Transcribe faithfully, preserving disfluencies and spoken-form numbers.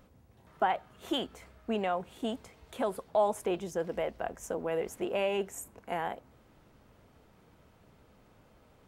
But heat, we know heat kills all stages of the bed bug. So whether it's the eggs, uh,